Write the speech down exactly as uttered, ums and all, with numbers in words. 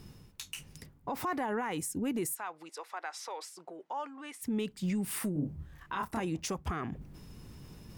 Ofada rice wey dey serve with ofada sauce go always make you full after you chop am.